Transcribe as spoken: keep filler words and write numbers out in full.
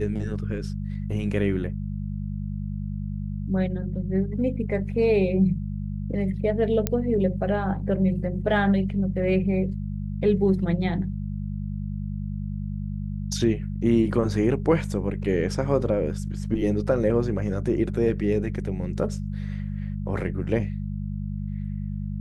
diez minutos es, es increíble. Bueno, entonces significa que tienes que hacer lo posible para dormir temprano y que no te deje el bus mañana. Sí, y conseguir puesto, porque esa es otra vez, viviendo tan lejos, imagínate irte de pie desde que te montas, horrible.